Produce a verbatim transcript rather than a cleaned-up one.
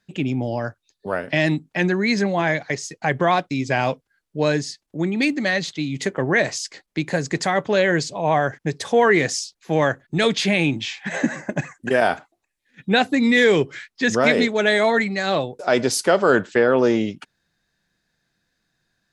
anymore. Right. And and the reason why I, I brought these out was when you made the Majesty, you took a risk because guitar players are notorious for no change. Yeah. Nothing new. Just right. Give me what I already know. I discovered fairly